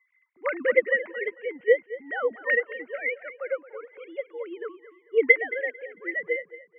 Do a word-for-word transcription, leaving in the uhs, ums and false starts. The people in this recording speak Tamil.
ஒன்பது கண்களுக்கென்று நவகிரகங்கள் அழைக்கப்படும் ஒரு சிறிய கோயிலும் இந்த நகரத்தில் உள்ளது.